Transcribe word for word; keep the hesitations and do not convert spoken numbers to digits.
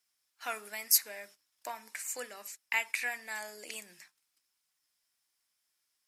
Her veins were pumped full of adrenaline.